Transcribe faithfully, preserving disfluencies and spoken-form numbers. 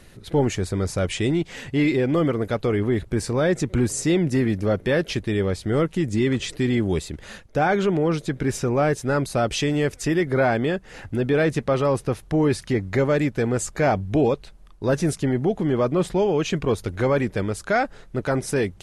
с помощью смс-сообщений. И номер, на который вы их присылаете, плюс семь девять два пять четыре восьмерки девять четыре восемь. Также можете присылать нам сообщения в Телеграме. Набирайте, пожалуйста, в поиске «Говорит МСК Бот». Латинскими буквами в одно слово, очень просто. «Говорит МСК», на конце